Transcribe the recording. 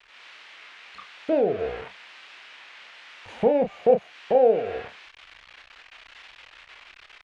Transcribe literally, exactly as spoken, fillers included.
Four. Ho, ho, ho.